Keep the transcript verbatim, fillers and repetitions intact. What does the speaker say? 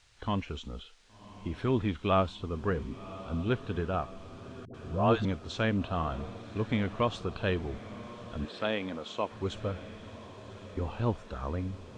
consciousness. He filled his glass to the brim and lifted it up, rising at the same time, looking across the table and saying in a soft whisper, "Your health, darling."